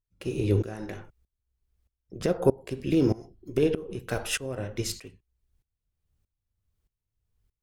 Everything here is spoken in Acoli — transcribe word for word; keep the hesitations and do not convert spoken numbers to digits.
ki i Uganda. Jacob Kiplimo bedo i Kapchorwa District.